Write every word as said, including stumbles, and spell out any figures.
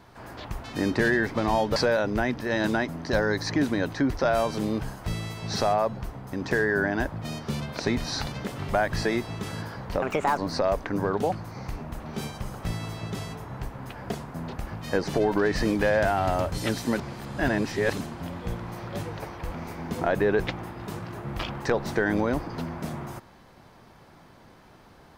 The interior's been all done. It's a nineteen, nineteen, or excuse me, a two thousand Saab interior in it. Seats, back seat. So two thousand Saab convertible. Has Ford Racing uh, instrument and then shit. I did it. Tilt steering wheel.